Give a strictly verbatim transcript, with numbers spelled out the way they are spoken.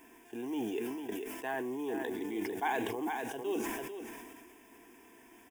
في المية الثانيين اللي بيجوا بعدهم هدول هدول